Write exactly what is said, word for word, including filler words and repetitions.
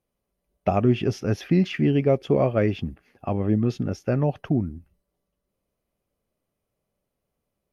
Dadurch ist es viel schwieriger zu erreichen, aber wir müssen es dennoch tun.